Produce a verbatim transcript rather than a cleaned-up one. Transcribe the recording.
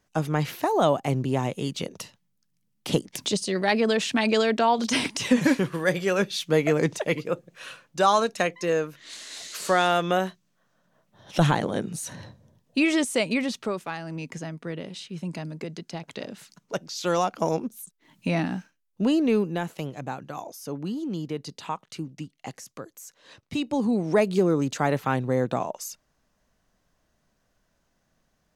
of my fellow N B I agent, Kate. Just your regular schmegular doll detective. Regular schmegular tegular doll detective from the Highlands. You're just saying, you're just profiling me because I'm British. You think I'm a good detective. Like Sherlock Holmes? Yeah. We knew nothing about dolls, so we needed to talk to the experts, people who regularly try to find rare dolls.